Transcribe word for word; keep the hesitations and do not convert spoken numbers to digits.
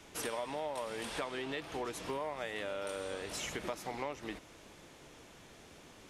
C'est vraiment une paire de lunettes pour le sport et euh, si je fais pas semblant, je mets